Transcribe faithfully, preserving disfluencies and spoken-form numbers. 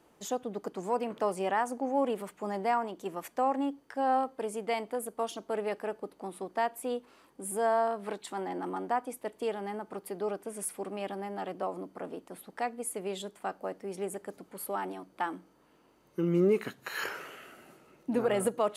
Защото докато водим този разговор и в понеделник и във вторник, президента започна първия кръг от консултации за връчване на мандат и стартиране на процедурата за сформиране на редовно правителство. Как ви се вижда това, което излиза като послание от там? Ми никак. Добре, започваме.